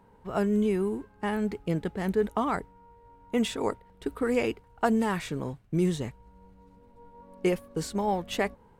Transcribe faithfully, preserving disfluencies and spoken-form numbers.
a new and independent art. In short, to create a national music. If the small Czech